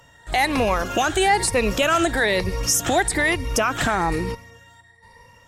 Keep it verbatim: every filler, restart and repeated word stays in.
and more. Want the edge? Then get on the grid. sports grid dot com.